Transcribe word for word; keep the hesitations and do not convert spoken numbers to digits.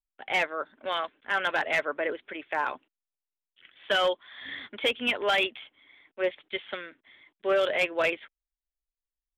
ever. Well, I don't know about ever, but it was pretty foul. So I'm taking it light with just some boiled egg whites